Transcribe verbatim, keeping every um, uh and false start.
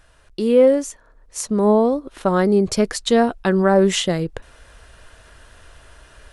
Ears small, fine in texture and rose shape.